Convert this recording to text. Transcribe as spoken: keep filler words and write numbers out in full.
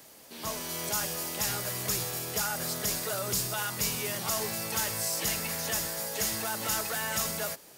Hold tight, count to three. Gotta stay close by me and hold tight. Sing it, check, just grab my roundup.